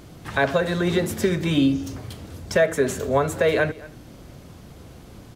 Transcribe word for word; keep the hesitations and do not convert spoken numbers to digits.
I pledge allegiance to thee, Texas, one state under